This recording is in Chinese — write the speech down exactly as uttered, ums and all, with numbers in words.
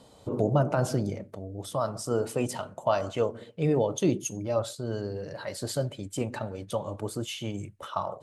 不慢，但是也不算是非常快。就因为我最主要是还是身体健康为重，而不是去跑